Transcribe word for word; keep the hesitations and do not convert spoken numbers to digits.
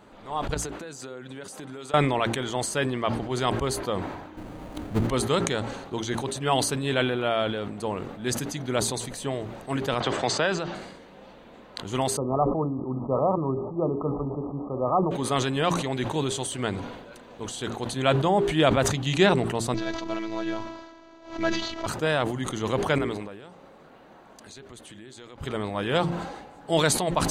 Non, après cette thèse, l'université de Lausanne dans laquelle j'enseigne m'a proposé un poste de postdoc. Donc j'ai continué à enseigner la, la, la, dans l'esthétique de la science-fiction en littérature française. Je l'enseigne à la fois au littéraire, mais aussi à l'école polytechnique fédérale, donc aux ingénieurs qui ont des cours de sciences humaines. Donc j'ai continué là-dedans, puis à Patrick Guiguer, donc l'ancien directeur de la Maison d'Ailleurs, m'a dit qu'il partait, a voulu que je reprenne la Maison d'Ailleurs. J'ai postulé, j'ai repris la Maison d'Ailleurs, en restant en partie